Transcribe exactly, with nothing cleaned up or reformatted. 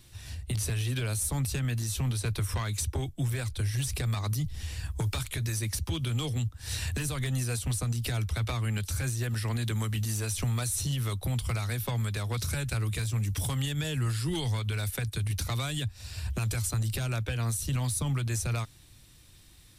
Il s'agit de la centième édition de cette foire expo ouverte jusqu'à mardi au parc des expos de Noron. Les organisations syndicales préparent une treizième journée de mobilisation massive contre la réforme des retraites à l'occasion du premier mai, le jour de la fête du travail. L'intersyndicale appelle ainsi l'ensemble des salariés